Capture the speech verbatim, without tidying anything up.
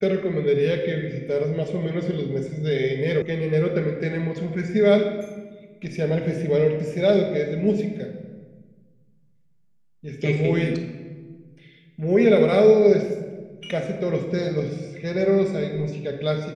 te recomendaría que visitaras más o menos en los meses de enero, que en enero también tenemos un festival que se llama el Festival Horticerado, que es de música. Y está muy, muy elaborado, es casi todos los, los géneros, hay música clásica.